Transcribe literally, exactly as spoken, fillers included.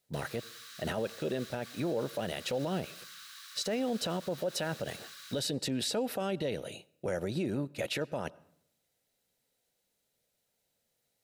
market, and how it could impact your financial life. Stay on top of what's happening. Listen to SoFi Daily wherever you get your podcast.